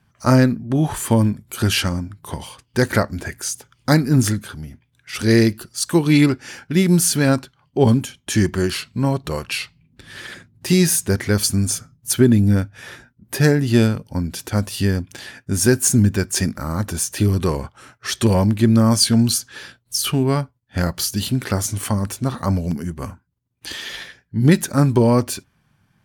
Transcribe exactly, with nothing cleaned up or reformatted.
Ein Buch von Krishan Koch. Der Klappentext. Ein Inselkrimi. Schräg, skurril, liebenswert und typisch norddeutsch. Thies Detlefsens Zwillinge Telje und Tatje setzen mit der zehn a des Theodor-Storm-Gymnasiums zur herbstlichen Klassenfahrt nach Amrum über. Mit an Bord